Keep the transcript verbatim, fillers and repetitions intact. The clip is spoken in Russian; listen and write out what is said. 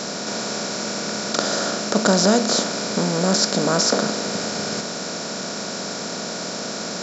показать маски маска